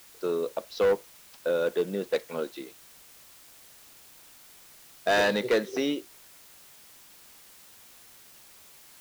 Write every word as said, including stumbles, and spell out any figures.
to absorb uh, the new technology. And you can see